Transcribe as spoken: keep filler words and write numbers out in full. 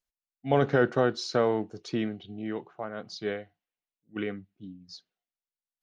Monaco tried to sell the team to New York financier William Pease.